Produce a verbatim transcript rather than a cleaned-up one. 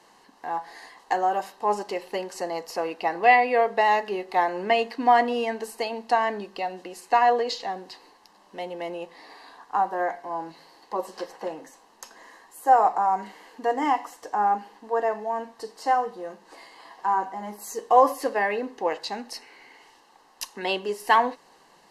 uh, a lot of positive things in it. So you can wear your bag, you can make money in the same time, you can be stylish, and many many other um, positive things. So um, the next uh, what I want to tell you, uh, and it's also very important, maybe some